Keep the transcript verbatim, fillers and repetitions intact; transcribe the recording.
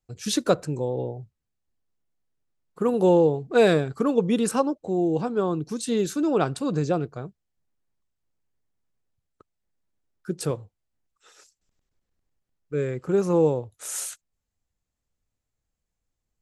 주식 같은 거. 그런 거, 예, 그런 거 미리 사놓고 하면 굳이 수능을 안 쳐도 되지 않을까요? 그쵸? 네, 그래서,